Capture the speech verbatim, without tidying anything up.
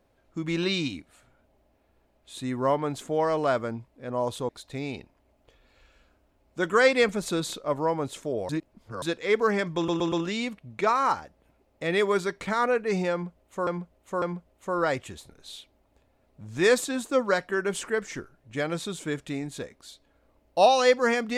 who believe. See Romans four eleven and also sixteen. The great emphasis of Romans four is that Abraham believed God, and it was accounted to him for him, for him, for righteousness. This is the record of Scripture, Genesis fifteen six. All Abraham did